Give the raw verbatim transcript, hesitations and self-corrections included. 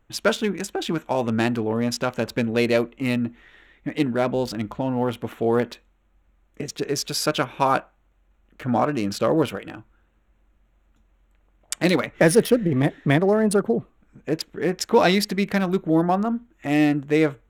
especially especially with all the Mandalorian stuff that's been laid out in you know, in Rebels and in Clone Wars before it. It's just, it's just such a hot commodity in Star Wars right now. Anyway, as it should be. Ma- Mandalorians are cool. It's it's cool. I used to be kind of lukewarm on them, and they have